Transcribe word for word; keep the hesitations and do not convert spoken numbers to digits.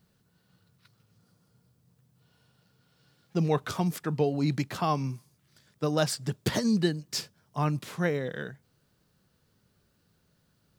The more comfortable we become, the less dependent on prayer